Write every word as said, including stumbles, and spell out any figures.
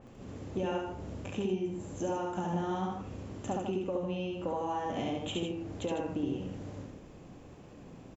Yakizakana, Takikomi Gohan, and Chigenabe.